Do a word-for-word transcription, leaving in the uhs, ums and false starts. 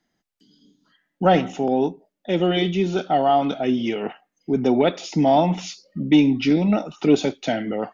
Rainfall averages around a year, with the wettest months being June through September.